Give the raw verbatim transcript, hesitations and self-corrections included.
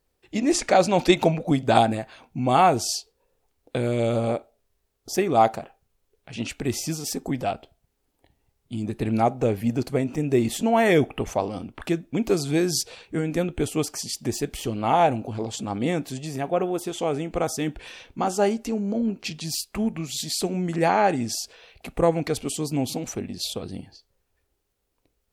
E nesse caso não tem como cuidar, né? Mas, uh, sei lá, cara. A gente precisa ser cuidado. E em determinado da vida tu vai entender isso. Não é eu que estou falando. Porque muitas vezes eu entendo pessoas que se decepcionaram com relacionamentos e dizem, agora eu vou ser sozinho para sempre. Mas aí tem um monte de estudos, e são milhares, que provam que as pessoas não são felizes sozinhas.